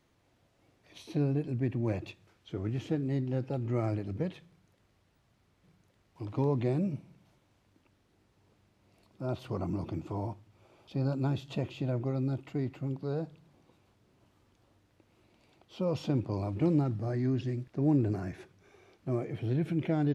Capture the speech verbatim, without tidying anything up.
It's still a little bit wet, so we just need to let that dry a little bit. We'll go again. That's what I'm looking for. See that nice texture I've got on that tree trunk there? So simple. I've done that by using the Wonder Knife. Now, if it's a different kind of